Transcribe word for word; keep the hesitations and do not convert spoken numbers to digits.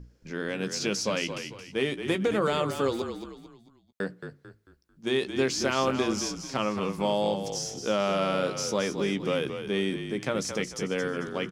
and it's just like they they've been around for a little. They, their sound is kind of evolved uh, slightly, but they they kind of stick to their like